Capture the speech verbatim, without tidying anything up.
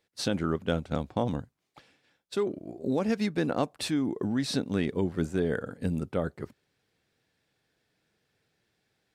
center of downtown Palmer. So what have you been up to recently over there in the dark of